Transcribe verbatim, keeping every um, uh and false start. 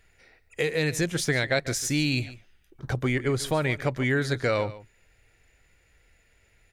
And it's interesting. I got to see a couple years. It was funny. A couple years ago,